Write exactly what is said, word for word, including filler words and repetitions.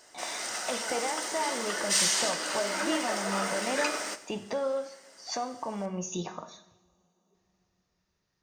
Esperanza le contestó: pues vivan los montoneros si todos son como mis hijos.